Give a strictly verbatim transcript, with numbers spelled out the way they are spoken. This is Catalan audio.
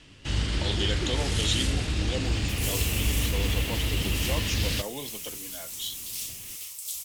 El director del casino podrà modificar els mínims de les apostes dels jocs o taules determinats.